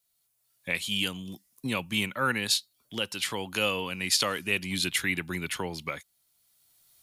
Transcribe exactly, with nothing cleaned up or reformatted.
And he, um, you know, being earnest, let the troll go, and they start. They had to use a tree to bring the trolls back.